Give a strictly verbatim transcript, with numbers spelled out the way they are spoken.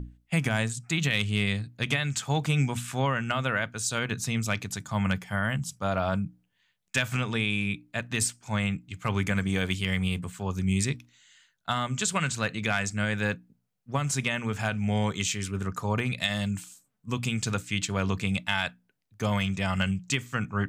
Hey guys, D J here. Again, talking before another episode. It seems like it's a common occurrence, but uh, definitely at this point, you're probably going to be overhearing me before the music. Um, just wanted to let you guys know that once again, we've had more issues with recording, and f- looking to the future, we're looking at going down a different route